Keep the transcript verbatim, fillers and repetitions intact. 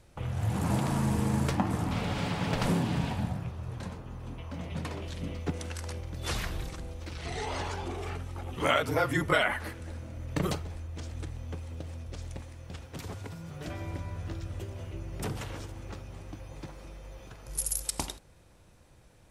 Glad to have you back.